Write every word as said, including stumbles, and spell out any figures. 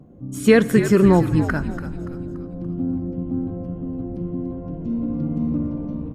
Сердце терновника.